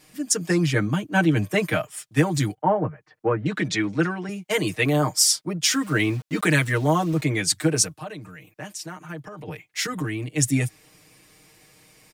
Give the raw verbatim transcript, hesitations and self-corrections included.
even some things you might not even think of. They'll do all of it, while you can do literally anything else. With TruGreen, you can have your lawn looking as good as a putting green. That's not hyperbole. TruGreen is the